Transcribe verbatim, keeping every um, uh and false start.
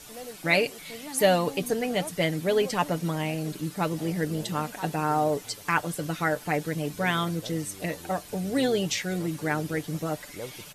right? So it's something that's been really top of mind. You probably heard me talk about Atlas of the Heart by Brene Brown, which is a, a really, truly groundbreaking book.